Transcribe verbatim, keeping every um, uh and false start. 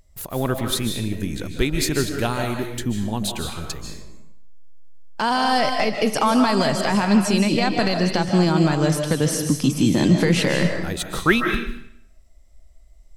I wonder if you've seen any of these. A Babysitter's Guide to Monster Hunting. Uh, it's on my list. I haven't seen it yet, but it is definitely on my list for this spooky season, for sure. Nice. Creep.